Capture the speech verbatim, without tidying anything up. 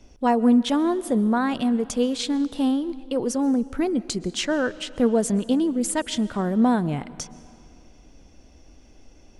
Why, when John's and my invitation came, it was only printed to the church. There wasn't any reception card among it.